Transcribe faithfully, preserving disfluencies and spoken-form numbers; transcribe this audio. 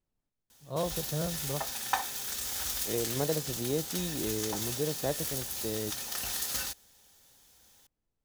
اه كده تمام براحتك. المدرسة دياتي المديرة بتاعتها كانت